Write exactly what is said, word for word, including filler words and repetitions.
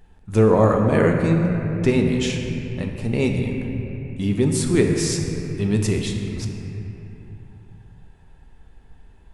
There are American, Danish, and Canadian, even Swiss imitations.